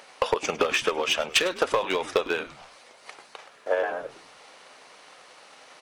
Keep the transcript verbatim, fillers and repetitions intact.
خودشون داشته باشن. چه اتفاقی افتاده؟